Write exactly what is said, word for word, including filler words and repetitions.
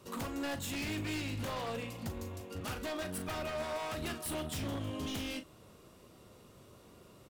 کن نجیبی داری مردمت برای تو جون می